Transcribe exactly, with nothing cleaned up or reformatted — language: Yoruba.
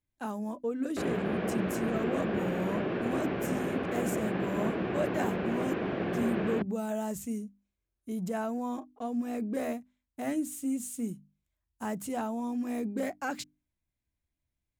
Àwọn olóṣèlú ti ti ọwọ́ bọ̀ ọ́, wọ́n ti ẹsẹ̀ bọ̀ ọ́, kódà wọ́n ki gbogbo ara sí i. Ìjà àwọn ọmọ ẹgbẹ́ N C C àti àwọn ọmọ ẹgbẹ́ Action